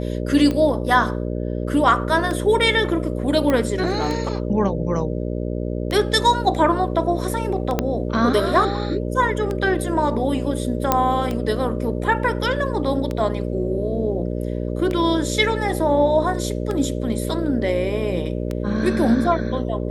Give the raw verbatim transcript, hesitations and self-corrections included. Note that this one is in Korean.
그리고 야 그리고 아까는 소리를 그렇게 고래고래 지르더라니까. 뭐라고 뭐라고? 내가 뜨거운 거 바로 넣었다고 화상 입었다고. 아 내가 야 살살 좀 떨지마. 너 이거 진짜 이거 내가 이렇게 팔팔 끓는 거 넣은 것도 아니고 그래도 실온에서 한 십 분 이십 분 있었는데 왜 이렇게 엄살 떠냐고.